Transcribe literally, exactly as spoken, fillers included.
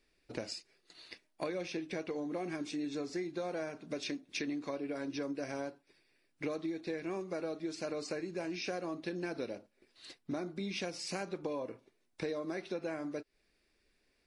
است. آیا شرکت عمران همچین اجازه‌ای دارد و چنین کاری را انجام دهد؟ رادیو تهران و رادیو سراسری در این شهر آنتن ندارد. من بیش از صد بار پیامک دادم و